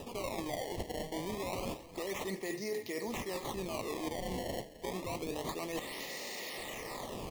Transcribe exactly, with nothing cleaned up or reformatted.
que es impedir que Rusia y China logren con combinaciones